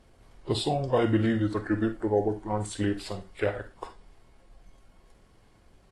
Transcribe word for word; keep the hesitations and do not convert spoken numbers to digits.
The song, I believe, is a tribute to Robert Plant's late son, Jack.